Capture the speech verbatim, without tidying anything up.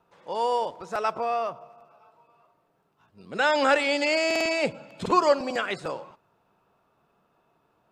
Oh, pasal apa? Menang hari ini, turun minyak esok.